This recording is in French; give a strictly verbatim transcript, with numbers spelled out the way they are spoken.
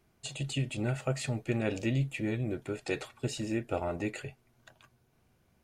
Les constitutifs d'une infraction pénale délictuelle ne peuvent être précisés par un décret.